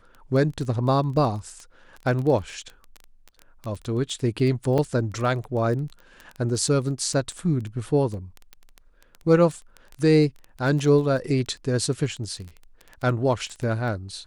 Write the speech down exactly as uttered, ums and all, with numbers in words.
went to the hammam bath, and washed. After which they came forth and drank wine, and the servants set food before them. Whereof they and Jola ate their sufficiency, and washed their hands.